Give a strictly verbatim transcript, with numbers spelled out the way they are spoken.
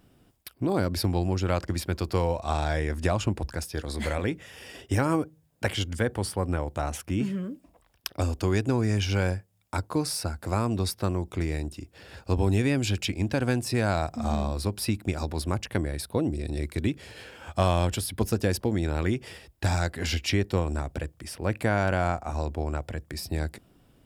No ja by som bol možno rád, keby sme toto aj v ďalšom podcaste rozobrali. Ja mám takže dve posledné otázky. Mm-hmm. Tou jednou je, že ako sa k vám dostanú klienti? Lebo neviem, že či intervencia mm-hmm. so psíkmi alebo s mačkami aj s koňmi je niekedy, čo si v podstate aj spomínali, tak že či je to na predpis lekára alebo na predpis nejak